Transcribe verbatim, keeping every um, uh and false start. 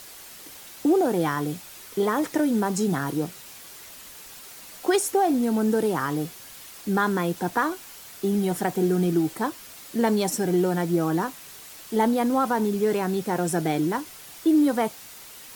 Uno reale, l'altro immaginario. Questo è il mio mondo reale. Mamma e papà, il mio fratellone Luca, la mia sorellona Viola, la mia nuova migliore amica Rosabella, il mio vecchio